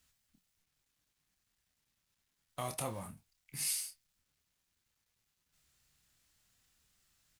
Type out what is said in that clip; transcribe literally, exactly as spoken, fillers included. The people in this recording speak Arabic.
اه طبعا.